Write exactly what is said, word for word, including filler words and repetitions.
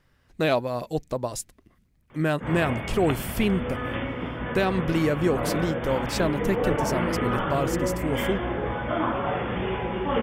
när jag var åtta bast. Men, men Cruyff-finten, den blev ju också lite av ett kännetecken tillsammans med Littbarskis tvåfot.